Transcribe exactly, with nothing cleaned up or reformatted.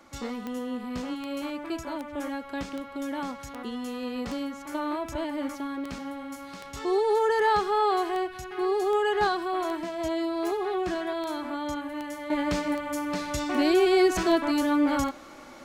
नहीं है ये कि कपड़ा का टुकड़ा ये देश का पहचान है। उड़ रहा है उड़ रहा है उड़ रहा है देश का तिरंगा।